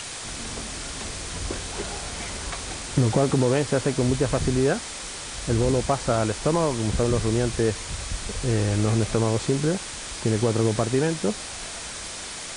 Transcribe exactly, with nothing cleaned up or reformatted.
Lo cual, como ven, se hace con mucha facilidad. El bolo pasa al estómago, como saben los rumiantes, eh, no es un estómago simple, tiene cuatro compartimentos.